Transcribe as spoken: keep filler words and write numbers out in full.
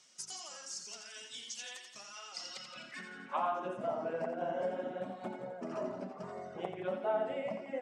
Stole skleniček pán. A ze stole nikdo tady